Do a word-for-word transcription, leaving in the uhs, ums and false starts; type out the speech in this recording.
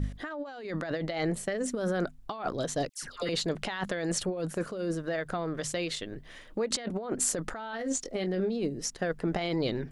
How well your brother dances was an artless exclamation of Catherine's towards the close of their conversation, which at once surprised and amused her companion.